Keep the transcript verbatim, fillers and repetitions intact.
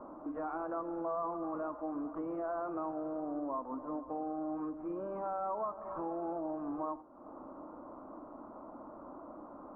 جعل الله لكم قياما وارزقوهم فيها واكسوهم